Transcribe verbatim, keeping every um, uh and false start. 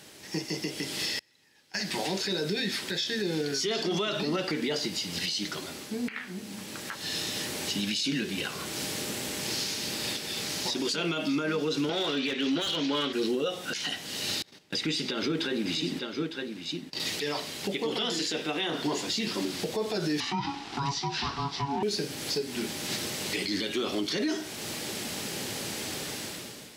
Ah, il pour rentrer là-dedans, il faut lâcher le... C'est là qu'on voit, qu'on voit que le billard, c'est difficile quand même. Mmh. C'est difficile le billard. C'est pour ça, malheureusement, il y a de moins en moins de joueurs. Parce que c'est un jeu très difficile, c'est un jeu très difficile. Et, alors, et pourtant, ça, ça paraît un point facile quand même. Pourquoi pas des fous cette deux? Et les deux rentrent très bien.